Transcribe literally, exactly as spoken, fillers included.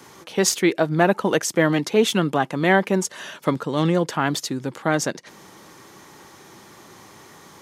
history of medical experimentation on Black Americans from colonial times to the present.